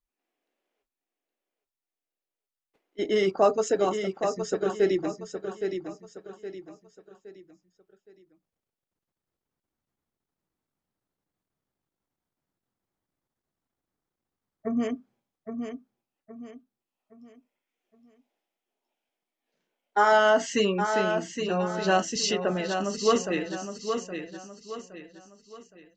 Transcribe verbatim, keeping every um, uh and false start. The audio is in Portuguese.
E, e qual que você gosta? E qual que você preferido? Qual que você preferido? Qual que você preferido? Qual que você preferido? Qual que você preferido? Uhum, uhum, uhum, uhum, uhum. Ah, sim, Ah, sim. sim, Já, sim. já assisti Já, também, acho já que umas duas assisti também, vezes. acho que umas duas vezes. Umas duas vezes. Umas duas vezes.